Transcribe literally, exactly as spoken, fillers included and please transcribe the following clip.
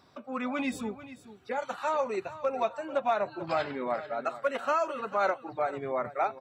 پورې ونیسو چې هر د خاورې د خپل وطن دپاره قرباني مې ورکړه د خپلې خاورې دپاره قرباني مې ورکړه